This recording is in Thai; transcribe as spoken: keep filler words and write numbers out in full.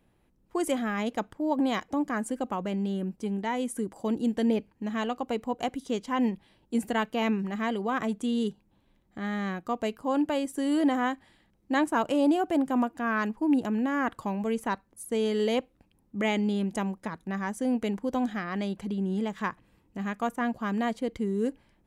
ผู้เสียหายกับพวกเนี่ยต้องการซื้อกระเป๋าแบรนด์เนมจึงได้สืบค้นอินเทอร์เน็ตนะคะแล้วก็ไปพบแอปพลิเคชัน Instagram นะคะหรือว่า ไอ จี อ่าก็ไปค้นไปซื้อนะคะนางสาวเอนี่ก็เป็นกรรมการผู้มีอำนาจของบริษัทเซเลบแบรนด์เนมจำกัดนะคะซึ่งเป็นผู้ต้องหาในคดีนี้แหละค่ะนะคะก็สร้างความน่าเชื่อถือ